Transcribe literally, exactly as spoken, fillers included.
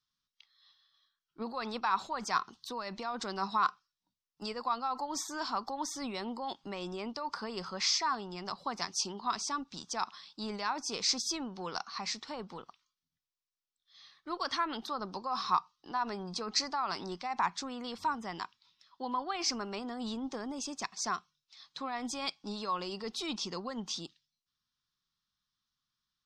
如果你把获奖作为标准的话，你的广告公司和公司员工每年都可以和上一年的获奖情况相比较，以了解是进步了还是退步了。如果他们做得不够好，那么你就知道了你该把注意力放在哪儿。我们为什么没能赢得那些奖项？突然间，你有了一个具体的问题。